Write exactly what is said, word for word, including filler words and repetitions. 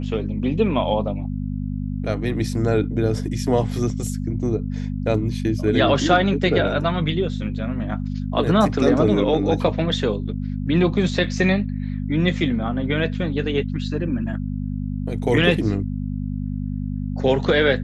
söyledim. Bildin mi o adamı? Ya benim isimler biraz isim hafızası sıkıntı da yanlış şey söylemek. Ya o Shining'teki adamı biliyorsun canım ya. Adını evet, hatırlayamadım da o, o kafama şey oldu. bin dokuz yüz seksenin ünlü filmi. Hani yönetmen ya da yetmişlerin mi ne? Ha, korku Yönet... filmi mi? Korku evet.